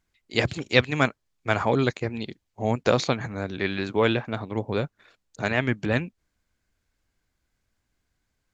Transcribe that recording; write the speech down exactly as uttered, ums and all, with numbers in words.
يا ابني يا ابني، ما انا ما أنا هقول لك يا ابني. هو انت اصلا احنا ال- الاسبوع اللي احنا هنروحه ده هنعمل بلان.